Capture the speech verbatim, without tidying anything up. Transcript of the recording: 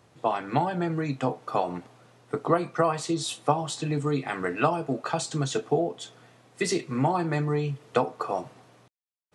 by my memory dot com. For great prices, fast delivery and reliable customer support, visit my memory dot com.